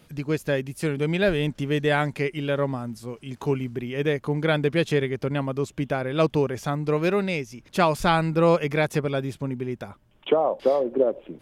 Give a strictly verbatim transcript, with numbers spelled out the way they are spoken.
di questa edizione duemilaventi vede anche il romanzo Il Colibrì, ed è con grande piacere che torniamo ad ospitare l'autore Sandro Veronesi. Ciao Sandro e grazie per la disponibilità. Ciao, ciao e grazie.